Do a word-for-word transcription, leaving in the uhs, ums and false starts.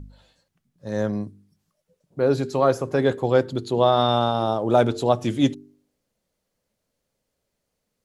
באיזושהי צורה האסטרטגיה קורית בצורה, אולי בצורה טבעית,